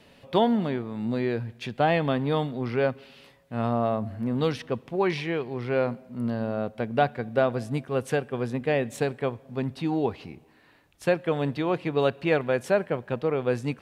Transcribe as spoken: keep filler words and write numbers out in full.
Потом мы, мы читаем о нем уже э, немножечко позже, уже э, тогда, когда возникла церковь, возникает церковь в Антиохии. Церковь в Антиохии была первая церковь, которая возникла